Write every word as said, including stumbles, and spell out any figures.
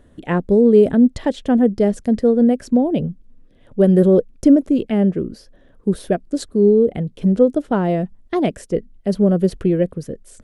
The apple lay untouched on her desk until the next morning, when little Timothy Andrews, who swept the school and kindled the fire, annexed it as one of his prerequisites.